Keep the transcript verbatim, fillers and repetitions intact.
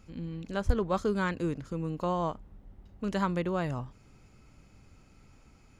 อืมแล้วสรุปว่าคืองานอื่นคือมึงก็มึงจะทำไปด้วยเหรอ